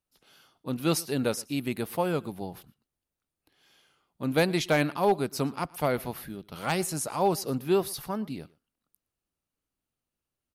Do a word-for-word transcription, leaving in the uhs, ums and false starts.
und wirst in das ewige Feuer geworfen. Und wenn dich dein Auge zum Abfall verführt, reiß es aus und wirf's von dir.